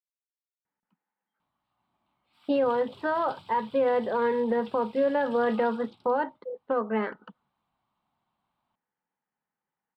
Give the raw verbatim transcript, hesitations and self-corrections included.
He also appeared on the popular World of Sport program.